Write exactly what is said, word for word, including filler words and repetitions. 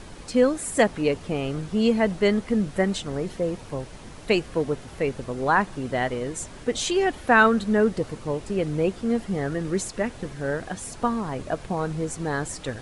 Till Sepia came, he had been conventionally faithful. Faithful with the faith of a lackey, that is, but she had found no difficulty in making of him, in respect of her, a spy upon his master.